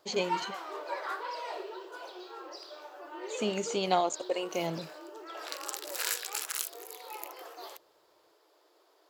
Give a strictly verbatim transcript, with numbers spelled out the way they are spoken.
Gente. Sim, sim, não, super entendo.